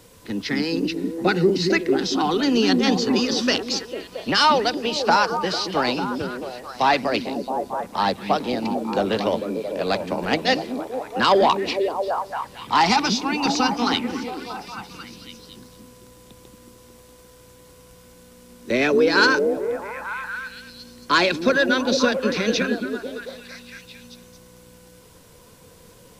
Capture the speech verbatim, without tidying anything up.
can change, but whose thickness or linear density is fixed. Now let me start this string vibrating. I plug in the little electromagnet. Now watch. I have a string of certain length. There we are. I have put it under certain tension.